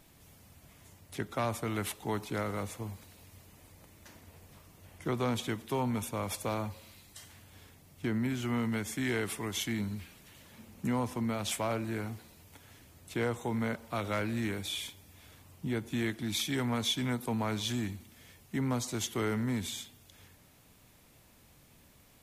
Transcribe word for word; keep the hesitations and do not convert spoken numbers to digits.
και κάθε λευκό και αγαθό. Και όταν σκεπτόμεθα αυτά, γεμίζουμε με θεία ευφροσύνη, νιώθουμε ασφάλεια και έχουμε αγαλίες, γιατί η Εκκλησία μας είναι το μαζί, είμαστε στο εμείς.